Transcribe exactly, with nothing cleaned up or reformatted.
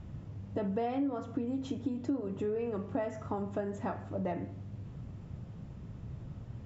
the band was pretty cheeky too during a press conference held for them